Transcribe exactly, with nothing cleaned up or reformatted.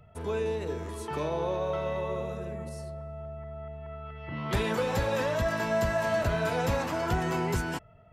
with scars. Mirror